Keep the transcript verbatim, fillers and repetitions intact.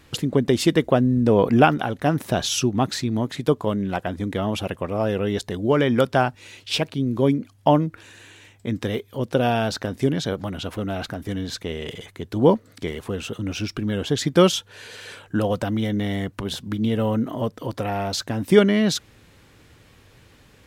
cincuenta y siete, cuando Land alcanza su máximo éxito con la canción que vamos a recordar de hoy, este Wole Lotta Shaking Going On, entre otras canciones. Bueno, esa fue una de las canciones que, que tuvo, que fue uno de sus primeros éxitos. Luego también eh, pues vinieron ot- otras canciones